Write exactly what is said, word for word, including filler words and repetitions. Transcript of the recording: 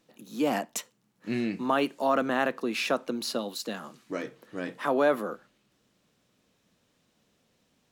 yet mm. might automatically shut themselves down. Right, right. However,